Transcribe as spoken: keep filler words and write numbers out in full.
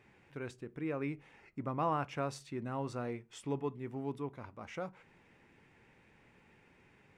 ktoré ste prijali, iba malá časť je naozaj slobodne v úvodzovkách vaša.